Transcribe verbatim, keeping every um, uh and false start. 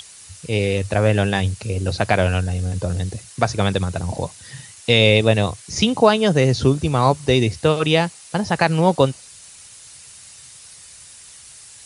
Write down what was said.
eh, a través del online, que lo sacaron online eventualmente. Básicamente mataron el juego. Eh, bueno, cinco años desde su última update de historia, van a sacar nuevo contenido